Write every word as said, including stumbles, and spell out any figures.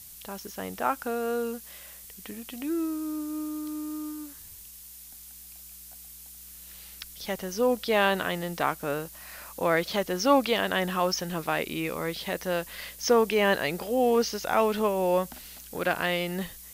Das ist ein Dackel. Du, du, du, du. Ich hätte so gern einen Dackel. Oder ich hätte so gern ein Haus in Hawaii. Oder ich hätte so gern ein großes Auto. Oder ein